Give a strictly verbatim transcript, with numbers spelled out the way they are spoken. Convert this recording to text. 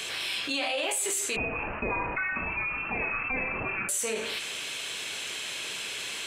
E é esse espírito você